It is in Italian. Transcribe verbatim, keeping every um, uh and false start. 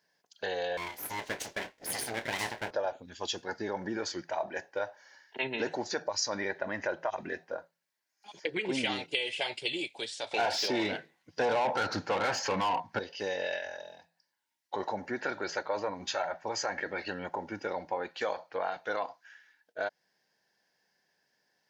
Eh, se faccio per- se sto preparando il telefono e faccio partire un video sul tablet, le Mhm. cuffie passano direttamente al tablet. E quindi c'è Quindi, anche, c'è anche lì questa eh funzione. sì, però per tutto il resto no, perché col computer questa cosa non c'è, forse anche perché il mio computer è un po' vecchiotto, eh, però